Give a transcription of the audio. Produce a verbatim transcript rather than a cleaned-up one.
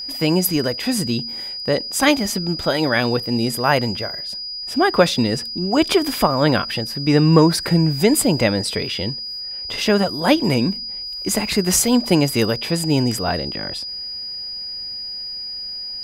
The thing is the electricity that scientists have been playing around with in these Leyden jars. So my question is, which of the following options would be the most convincing demonstration to show that lightning is actually the same thing as the electricity in these Leyden jars?